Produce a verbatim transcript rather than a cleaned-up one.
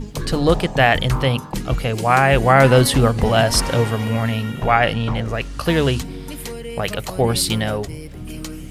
to look at that and think, okay, why why are those who are blessed over mourning? Why, you know, like clearly, like of course, you know,